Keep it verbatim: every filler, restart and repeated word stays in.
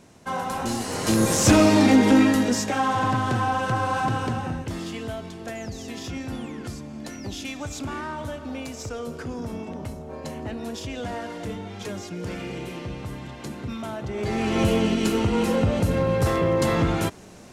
Zooming through the sky, she loved fancy shoes, and she would smile at me so cool, and when she laughed it just made my day.